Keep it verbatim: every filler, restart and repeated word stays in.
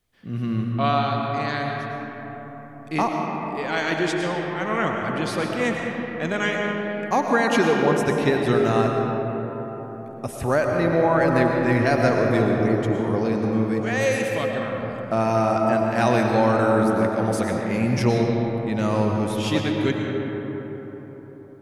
Mhm. Uh, and it I'll I I just don't I don't know. I'm just like, "Eh." And then I I'll grant you that once the kids are not a threat anymore, and they they have that reveal way too early in the movie. Way fucking early. Uh, and Ali Larter is like almost like an angel, you know, who's She's like, a good